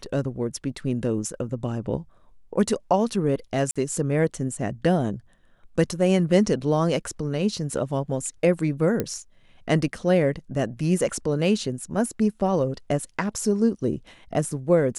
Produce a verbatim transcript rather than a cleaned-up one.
in other words, between those of the Bible, or to alter it as the Samaritans had done, but they invented long explanations of almost every verse and declared that these explanations must be followed as absolutely as the words